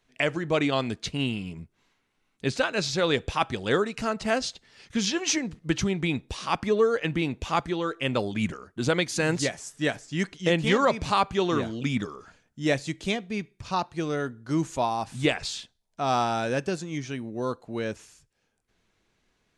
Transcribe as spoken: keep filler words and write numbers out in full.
everybody on the team. It's not necessarily a popularity contest, because there's a difference between being popular and being popular and a leader. Does that make sense? Yes, yes. You, you and you're be, a popular yeah. leader. Yes, you can't be popular goof off. Yes. Uh, that doesn't usually work with